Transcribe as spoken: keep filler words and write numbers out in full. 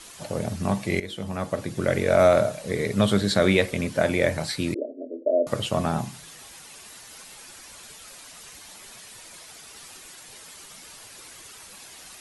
Sabemos, ¿no? Que eso es una particularidad. Eh, no sé si sabías que en Italia es así, digamos, que cada persona.